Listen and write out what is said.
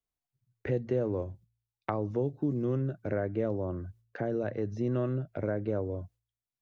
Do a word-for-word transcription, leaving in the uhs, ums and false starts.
Pedelo: alvoku nun Ragelon, kaj la edzinon Ragelo.